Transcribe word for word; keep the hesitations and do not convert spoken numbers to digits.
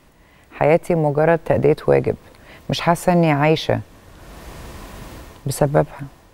حياتي مجرد تأدية واجب، مش حاسة اني عايشة بسببها.